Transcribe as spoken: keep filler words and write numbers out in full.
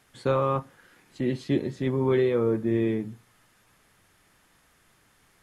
ça, si, si, si vous voulez euh, des,